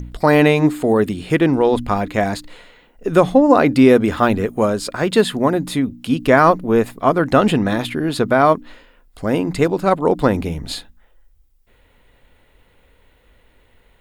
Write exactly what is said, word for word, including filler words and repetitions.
planning for the Hidden Roles podcast, the whole idea behind it was I just wanted to geek out with other dungeon masters about playing tabletop role-playing games.